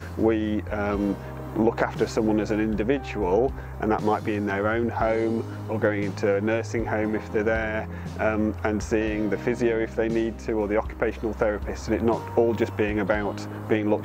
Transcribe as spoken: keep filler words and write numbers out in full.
We um, look after someone as an individual, and that might be in their own home or going into a nursing home if they're there, um, and seeing the physio if they need to, or the occupational therapist, and it not all just being about being looked